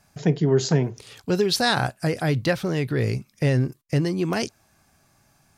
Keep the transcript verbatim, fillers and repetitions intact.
I think you were saying. Well, there's that. I, I definitely agree. And and then you might